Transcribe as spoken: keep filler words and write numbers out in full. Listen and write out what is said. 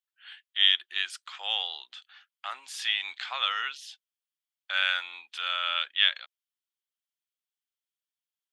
It is called Unseen Colors, and uh, yeah,